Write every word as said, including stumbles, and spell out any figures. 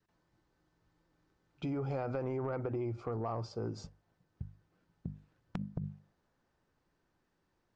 Do you have any remedy for louses?